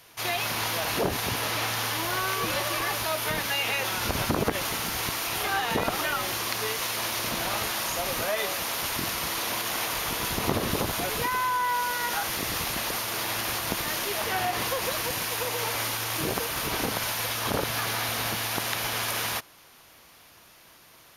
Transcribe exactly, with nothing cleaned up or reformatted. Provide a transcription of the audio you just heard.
Straight? Yeah. Oh, my finger's so burnt, my edge. No, no. Hey.